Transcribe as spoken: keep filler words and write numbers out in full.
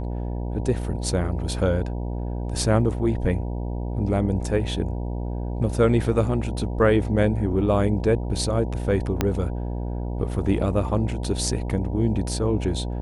a different sound was heard, the sound of weeping and lamentation, not only for the hundreds of brave men who were lying dead beside the fatal river, but for the other hundreds of sick and wounded soldiers